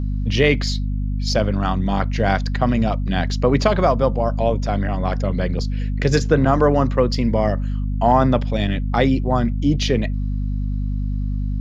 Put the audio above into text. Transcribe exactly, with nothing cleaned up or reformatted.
Jake's seven-round mock draft coming up next. But we talk about Built Bar all the time here on Locked On Bengals because it's the number one protein bar on the planet. I eat one each and